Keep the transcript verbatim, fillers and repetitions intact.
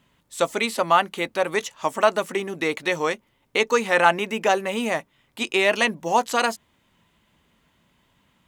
ਸਫ਼ਰੀ ਸਮਾਨ ਖੇਤਰ ਵਿੱਚ ਹਫੜਾ ਦਫੜੀ ਨੂੰ ਦੇਖਦੇ ਹੋਏ, ਇਹ ਕੋਈ ਹੈਰਾਨੀ ਦੀ ਗੱਲ ਨਹੀਂ ਹੈ ਕਿ ਏਅਰਲਾਈਨ ਬਹੁਤ ਸਾਰਾ